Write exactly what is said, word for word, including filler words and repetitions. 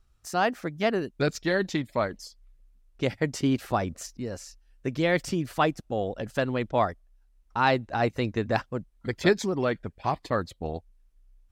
Side, forget it. That's guaranteed fights. Guaranteed fights, yes. The Guaranteed Fights Bowl at Fenway Park. I I think that that would... The kids would like the Pop-Tarts Bowl.